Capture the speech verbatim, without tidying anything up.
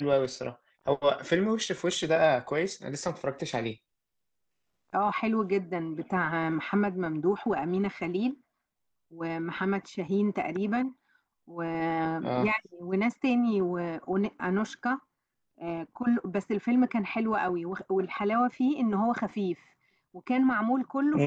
حلو قوي الصراحه. هو فيلم وش في وش ده كويس، انا لسه ما اتفرجتش عليه. اه حلو جدا، بتاع محمد ممدوح وأمينة خليل ومحمد شاهين تقريبا، اه. ويعني وناس تاني وأنوشكا. آه، كل بس الفيلم كان حلو قوي، وخ- والحلاوة فيه ان هو خفيف، وكان معمول كله في